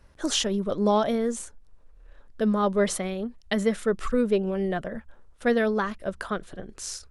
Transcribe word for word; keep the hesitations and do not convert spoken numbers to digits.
He'll show you what law is," the mob were saying, as if reproving one another for their lack of confidence.